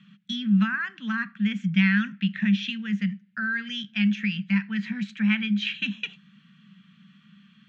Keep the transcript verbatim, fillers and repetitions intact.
Yvonne locked this down because she was an early entry. That was her strategy.